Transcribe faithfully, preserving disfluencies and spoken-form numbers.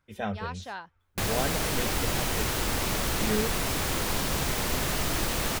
fountains. Yasha. One makes the country. Two.